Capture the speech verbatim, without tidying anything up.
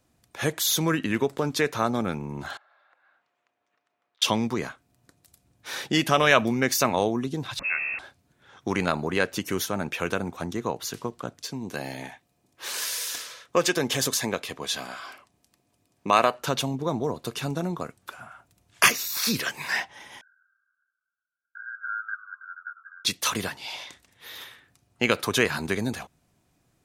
백스물일곱 번째 단어는 정부야. 이 단어야 문맥상 어울리긴 하지만 우리나 모리아티 교수와는 별다른 관계가 없을 것 같은데. 어쨌든 계속 생각해보자. 마라타 정부가 뭘 어떻게 한다는 걸까? 아, 이런... 깃털이라니. 이거 도저히 안 되겠는데.